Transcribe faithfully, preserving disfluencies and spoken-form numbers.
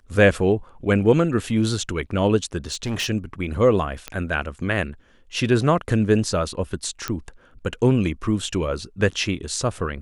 Therefore, when woman refuses to acknowledge the distinction between her life and that of men, she does not convince us of its truth, but only proves to us that she is suffering.